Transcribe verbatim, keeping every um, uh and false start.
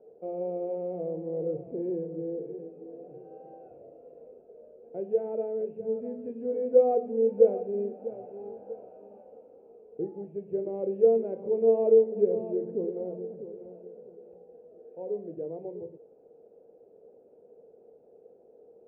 اگرمش بودی چجوری داد میزدی بی گوش کناری یا نکنه آروم گریه کنه آروم میگم اما